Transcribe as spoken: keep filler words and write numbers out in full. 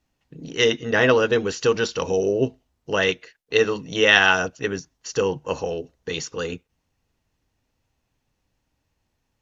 It, nine eleven was still just a hole. Like it'll, yeah, it was still a hole, basically.